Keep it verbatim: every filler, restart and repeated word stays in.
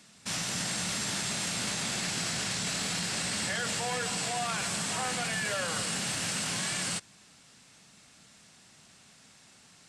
Air Force One, Terminator.